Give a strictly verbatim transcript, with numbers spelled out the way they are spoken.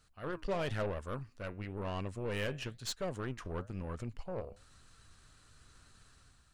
I replied, however, that we were on a voyage of discovery toward the Northern Pole.